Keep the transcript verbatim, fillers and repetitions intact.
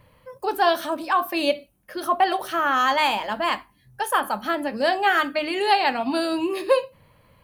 กูเจอเขาที่ออฟฟิศคือเขาเป็นลูกค้าแหละแล้วแบบก็สานสัมพันธ์จากเรื่องงานไปเรื่อยๆอะเนาะมึง